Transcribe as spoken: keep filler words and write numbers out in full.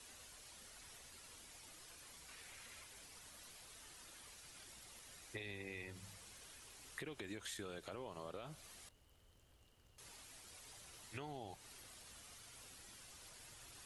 Eh, creo que dióxido de carbono, ¿verdad? No.